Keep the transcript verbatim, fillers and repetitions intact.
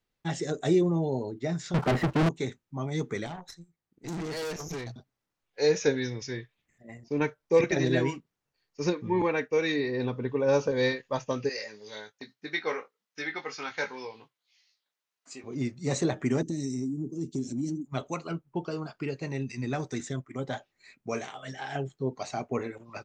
Ah, sí, hay uno, Jansson, parece que uno que es más medio pelado, sí. Ese, Ese, ese mismo, sí. eh, Es un sí, actor que también tiene la un, vi. es un muy Mm. buen actor y en la película esa se ve bastante bien, o sea, tí- típico, típico personaje rudo, ¿no? Sí, po, y, y hace las piruetas. Y yo me acuerdo que había- me acuerdo un poco de unas piruetas en el, en el auto, y hicieron piruetas, volaba el auto, pasaba por una